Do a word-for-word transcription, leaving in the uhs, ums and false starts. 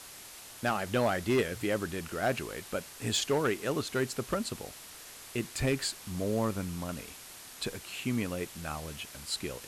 Now, I have no idea if he ever did graduate, but his story illustrates the principle. It takes more than money to accumulate knowledge and skill.